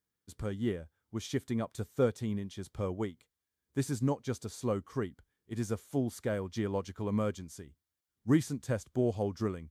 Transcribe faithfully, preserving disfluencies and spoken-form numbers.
per year was shifting up to thirteen inches per week. This is not just a slow creep, it is a full-scale geological emergency. Recent test borehole drilling